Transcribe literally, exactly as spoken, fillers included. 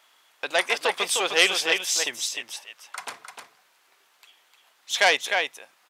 Het lijkt echt op een soort hele slechte Sims dit. Schijten. Schijten.